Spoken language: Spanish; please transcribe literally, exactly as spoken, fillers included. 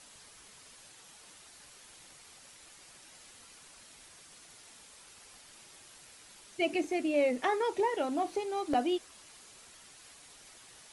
¿De qué serie es? Ah, no, claro, no sé, no la vi.